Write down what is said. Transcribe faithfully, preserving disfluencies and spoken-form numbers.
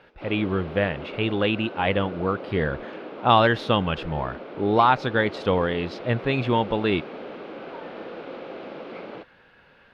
Petty revenge. Hey, lady, I don't work here. Oh, there's so much more. Lots of great stories and things you won't believe.